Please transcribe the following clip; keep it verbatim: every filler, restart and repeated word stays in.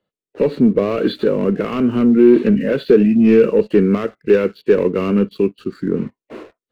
Offenbar ist der Organhandel in erster Linie auf den Marktwert der Organe zurückzuführen.